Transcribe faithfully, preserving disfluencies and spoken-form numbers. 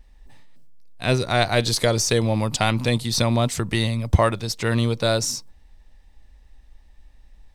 As I, I just got to say one more time, thank you so much for being a part of this journey with us.